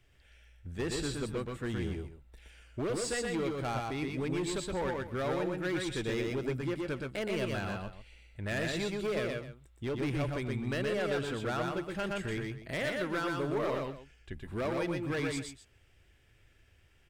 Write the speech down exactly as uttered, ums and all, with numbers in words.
This is the book for you. We'll send you a copy when you support Grow in Grace today with a gift of any amount. And as you give, you'll be helping many others around the country and around the world to grow in grace